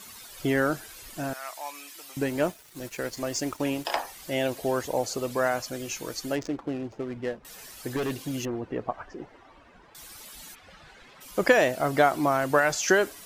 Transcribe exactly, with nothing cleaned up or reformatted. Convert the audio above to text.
here uh, on the Bubinga. Make sure it's nice and clean. And of course also the brass, making sure it's nice and clean so we get a good adhesion with the epoxy. Okay, I've got my brass strip